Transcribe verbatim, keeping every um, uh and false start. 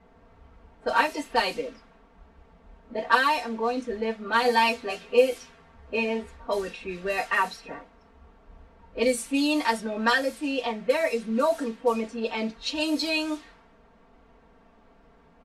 So I've decided that I am going to live my life like it is poetry. We're abstract. It is seen as normality, and there is no conformity, and changing